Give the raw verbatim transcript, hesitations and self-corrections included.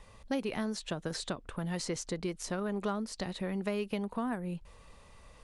Lady Anstruther stopped when her sister did so and glanced at her in vague inquiry.